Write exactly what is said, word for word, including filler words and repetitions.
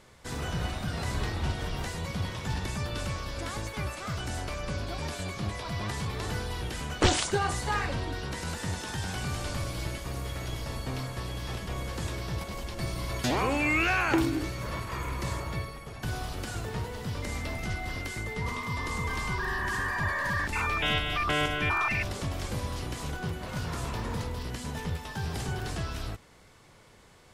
Disgusting! Hola!